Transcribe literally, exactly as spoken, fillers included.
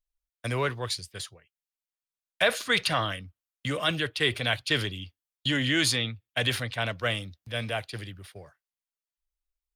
And the way it works is this way. Every time you undertake an activity, you're using a different kind of brain than the activity before.